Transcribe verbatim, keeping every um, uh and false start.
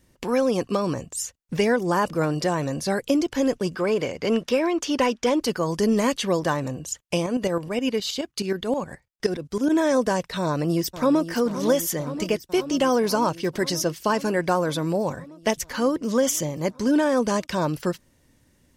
brilliant moments. Their lab-grown diamonds are independently graded and guaranteed identical to natural diamonds, and they're ready to ship to your door. Go to Blue Nile dot com and use promo code LISTEN to get fifty dollars off your purchase of five hundred dollars or more. That's code LISTEN at Blue Nile dot com for